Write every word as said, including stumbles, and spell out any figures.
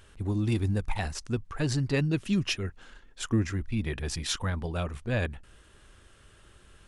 He will live in the past, the present, and the future, Scrooge repeated as he scrambled out of bed.